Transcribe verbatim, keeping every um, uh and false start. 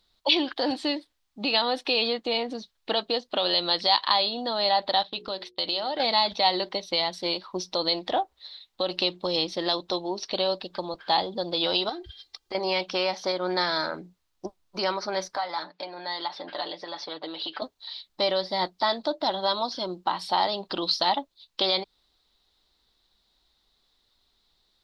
Entonces, digamos que ellos tienen sus propios problemas. Ya ahí no era tráfico exterior, era ya lo que se hace justo dentro, porque pues el autobús creo que como tal, donde yo iba, tenía que hacer una, digamos, una escala en una de las centrales de la Ciudad de México, pero o sea, tanto tardamos en pasar, en cruzar, que ya